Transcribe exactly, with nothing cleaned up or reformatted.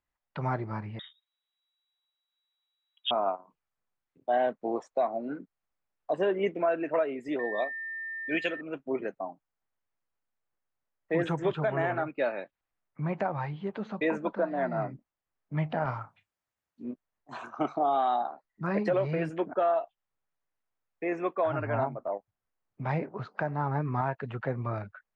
तुम्हारी बारी है। हाँ, मैं पूछता हूँ। अच्छा, ये तुम्हारे लिए थोड़ा इजी होगा, क्योंकि चलो तुमसे पूछ लेता हूँ। पूछो फेसबुक पूछो, का बोलो नया बोलो। नाम क्या है? मेटा भाई, ये तो सबको फेसबुक पता का नया है। नाम। मेटा। हाँ। भाई चलो, ये फेसबुक इतना। का फेसबुक का हाँ ओनर का हाँ। नाम बताओ। भाई उसका नाम है मार्क जुकरबर्ग।